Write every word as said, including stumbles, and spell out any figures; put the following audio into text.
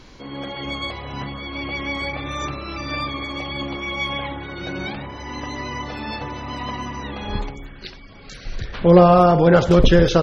Hola, buenas noches a